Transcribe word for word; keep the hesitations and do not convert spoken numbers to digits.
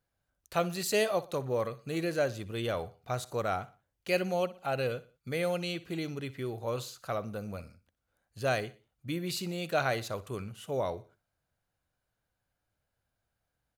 थामजिसे अक्टबर नैरोजा जिब्रै आव भास्करआ केर्म'ड आरो मेय'नि फिल्म रिभिउ ह'स्ट खालामदोंमोन, जाय बिबिसिनि गाहाय सावथुन श'आव